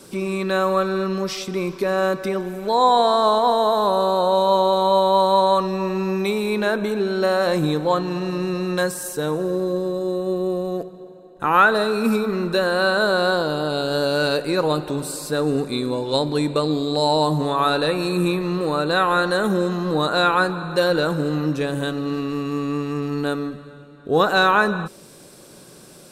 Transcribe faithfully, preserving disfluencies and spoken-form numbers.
والمشركات الظانين بالله ظن السوء عليهم دائرة السوء وغضب الله عليهم ولعنهم وأعد لهم جهنم وأعد